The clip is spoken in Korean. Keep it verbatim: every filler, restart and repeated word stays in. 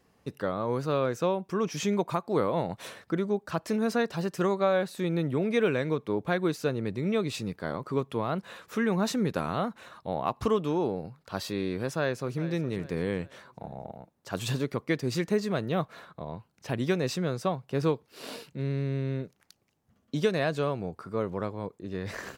그러니까 회사에서 불러주신 것 같고요. 그리고 같은 회사에 다시 들어갈 수 있는 용기를 낸 것도 팔구일사님의 능력이시니까요. 그것 또한 훌륭하십니다. 어, 앞으로도 다시 회사에서 힘든 일들 어, 자주자주 겪게 되실 테지만요. 어, 잘 이겨내시면서 계속 음, 이겨내야죠. 뭐 그걸 뭐라고 이게